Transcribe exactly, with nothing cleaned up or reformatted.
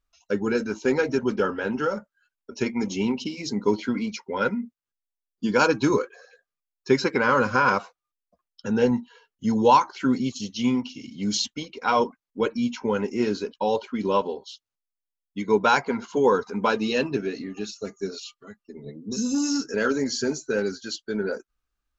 Like what the thing I did with Dharmendra, of taking the gene keys and go through each one, you got to do it. It takes like an hour and a half, and then you walk through each gene key. You speak out what each one is at all three levels. You go back and forth, and by the end of it, you're just like this, and everything since then has just been in a